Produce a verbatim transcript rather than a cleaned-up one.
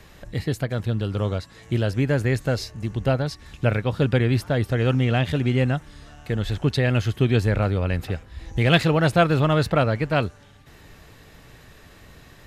Es esta canción del Drogas. Y las vidas de estas diputadas las recoge el periodista e historiador Miguel Ángel Villena, que nos escucha ya en los estudios de Radio Valencia. Miguel Ángel, buenas tardes, buena vesprada, ¿qué tal?